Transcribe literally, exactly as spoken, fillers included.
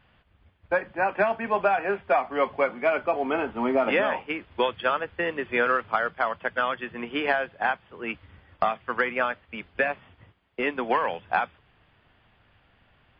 Tell, tell people about his stuff real quick. We got a couple minutes and we got to yeah, go. Yeah, he, well, Jonathan is the owner of Higher Power Technologies, and he has absolutely, uh, for radionics, the best in the world. Absolutely.